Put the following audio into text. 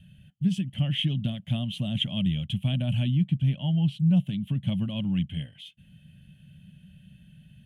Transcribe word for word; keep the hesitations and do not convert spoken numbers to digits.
Visit carshield dot com slash audio to find out how you could pay almost nothing for covered auto repairs.